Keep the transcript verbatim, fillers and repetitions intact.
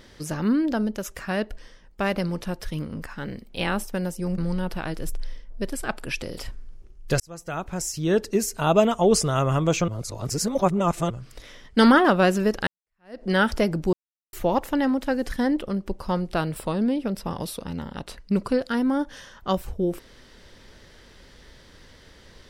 zusammen, damit das Kalb bei der Mutter trinken kann. Erst wenn das Jung Monate alt ist, wird es abgestillt. Das, was da passiert, ist aber eine Ausnahme, haben wir schon mal so. Normalerweise wird ein Kalb nach der Geburt sofort von der Mutter getrennt und bekommt dann Vollmilch, und zwar aus so einer Art Nuckeleimer auf Hof.